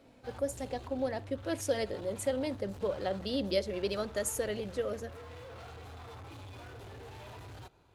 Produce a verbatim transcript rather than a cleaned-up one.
Questa che accomuna più persone tendenzialmente, boh, la Bibbia, cioè mi veniva un testo religioso.